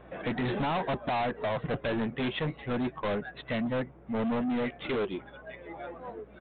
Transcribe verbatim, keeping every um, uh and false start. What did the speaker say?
It is now a part of representation theory called standard monomial theory.